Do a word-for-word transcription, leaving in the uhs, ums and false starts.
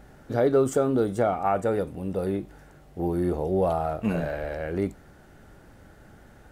睇到相對之下亞洲日本隊會好啊，誒呢、嗯？呃